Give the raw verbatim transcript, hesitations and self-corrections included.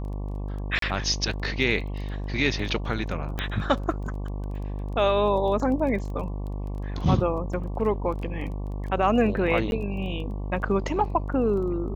아 진짜 그게 그게 제일 쪽팔리더라. 어, 상상했어. 맞아, 진짜 부끄러울 것 같긴 해. 아 나는 어, 그 아니. 엔딩이 난 그거 테마파크